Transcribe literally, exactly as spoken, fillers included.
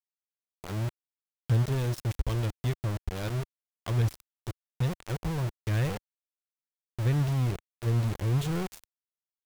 dann könnte es ein spannender Vierkampf werden. Aber es ist einfach mal geil, wenn die, wenn die Angels